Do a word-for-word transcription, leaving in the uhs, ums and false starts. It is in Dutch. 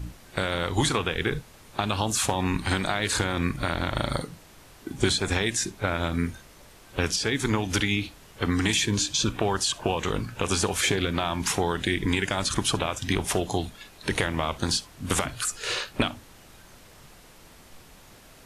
uh, hoe ze dat deden aan de hand van hun eigen, uh, dus het heet um, het zevenhonderddrie Munitions Support Squadron. Dat is de officiële naam voor de Amerikaanse groep soldaten die op Volkel de kernwapens beveiligt. Nou,